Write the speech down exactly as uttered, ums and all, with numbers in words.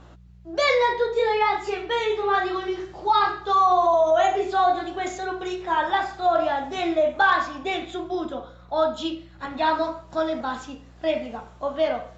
Bella a tutti ragazzi e ben ritrovati con il quarto episodio di questa rubrica, la storia delle basi del Subbuteo. Oggi andiamo con le basi replica, ovvero